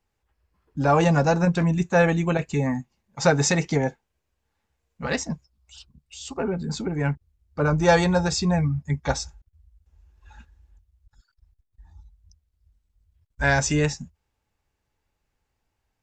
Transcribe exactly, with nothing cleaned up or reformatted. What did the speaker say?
La voy a anotar dentro de mi lista de películas que, o sea, de series que ver. ¿Me parece? Súper bien, súper bien. Para un día viernes de cine en, en casa. Así es.